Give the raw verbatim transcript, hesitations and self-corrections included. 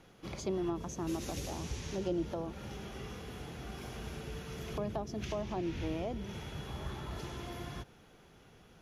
Kasi may mga kasama pa siya na ganito. four thousand four hundred.